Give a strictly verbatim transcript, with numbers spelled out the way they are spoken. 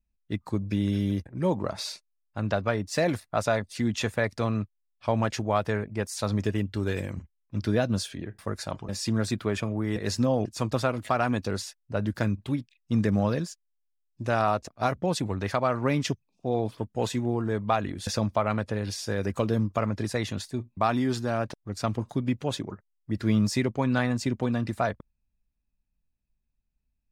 it could be low grass. And that by itself has a huge effect on how much water gets transmitted into the into the atmosphere, for example. A similar situation with snow. Sometimes are parameters that you can tweak in the models that are possible. They have a range of, of possible uh, values. Some parameters, uh, they call them parameterizations too. Values that, for example, could be possible between zero point nine and zero point nine five.